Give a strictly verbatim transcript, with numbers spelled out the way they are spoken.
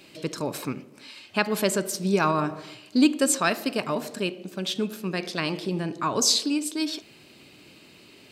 betroffen. Herr Professor Zwiauer, liegt das häufige Auftreten von Schnupfen bei Kleinkindern ausschließlich